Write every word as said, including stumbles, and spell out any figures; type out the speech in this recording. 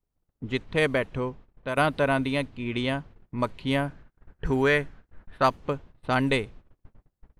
ਜਿੱਥੇ ਬੈਠੋ ਤਰ੍ਹਾਂ ਤਰ੍ਹਾਂ ਦੀਆਂ ਕੀੜੀਆਂ, ਮੱਖੀਆਂ, ਠੂਏ, ਸੱਪ, ਸਾਂਢੇ.